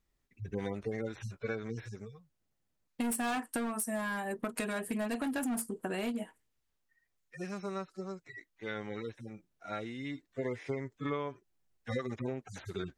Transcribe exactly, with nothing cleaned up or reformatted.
Que te mantengas tres meses, ¿no? Exacto, o sea, porque al final de cuentas no es culpa de ella. Esas son las cosas que, que me molestan. Ahí, por ejemplo, te voy a contar un caso del